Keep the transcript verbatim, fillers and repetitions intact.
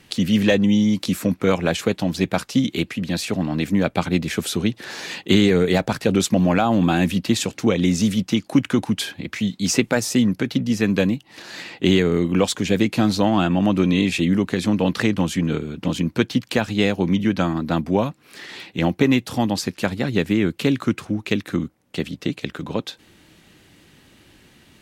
qui vivent la nuit, qui font peur. La chouette en faisait partie. Et puis, bien sûr, on en est venu à parler des chauves-souris. Et, euh, et à partir de ce moment-là, on m'a invité surtout à les éviter coûte que coûte. Et puis, il s'est passé une petite dizaine d'années. Et euh, lorsque j'avais quinze ans, à un moment donné, j'ai eu l'occasion d'entrer dans une dans une petite carrière au milieu d'un, d'un bois. Et en pénétrant dans cette carrière, il y avait quelques trous, quelques cavités, quelques grottes.